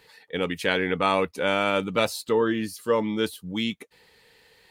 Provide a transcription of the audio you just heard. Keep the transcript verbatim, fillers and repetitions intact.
and I'll be chatting about uh, the best stories from this week.